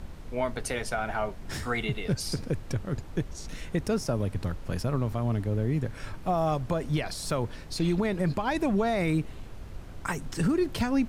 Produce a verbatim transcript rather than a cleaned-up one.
warm potato salad and how great it is. The darkness. It does sound like a dark place. I don't know if I want to go there either. Uh, but yes, so so you win. And by the way, I who did Kelly